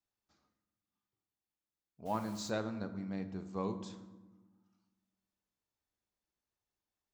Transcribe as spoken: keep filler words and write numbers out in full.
one and seven, that we may devote